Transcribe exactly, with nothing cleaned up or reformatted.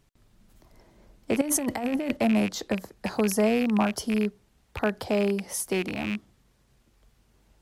It is an edited image of Jose Marti Parque Stadium.